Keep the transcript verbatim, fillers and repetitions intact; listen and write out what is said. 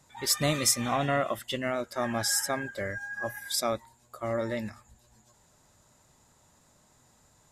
His name is in honor of General Thomas Sumter of South Carolina.